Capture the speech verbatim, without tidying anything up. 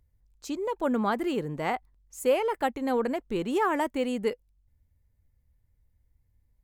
சின்ன பொண்ணு மாதிரி இருந்த, சேலை கட்டின உடனே பெரிய ஆளா தெரியுது.